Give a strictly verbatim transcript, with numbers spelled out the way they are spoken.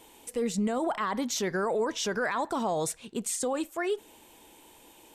There's no added sugar or sugar alcohols. It's soy-free,